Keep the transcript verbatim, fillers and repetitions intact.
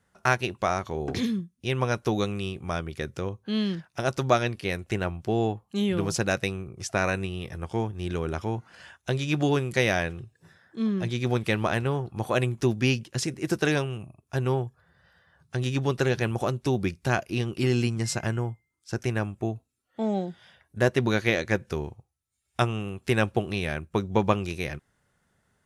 aki pa ako, yung mga tugang ni mami ka to. Mm. Ang atubangan kayan, tinampo. Doon sa dating istara ni, ano ko, ni lola ko. Ang gigibuhon kayan, mm. ang gigibuhon kayan, maano, makuaning tubig. As in, ito talagang, ano, ang gigibuhon talaga kayan, makuan tubig, ta, yung ililinya sa, ano, sa tinampo. Oh. Dati baga kaya agad to, ang tinampong iyan, pagbabanggi kayan,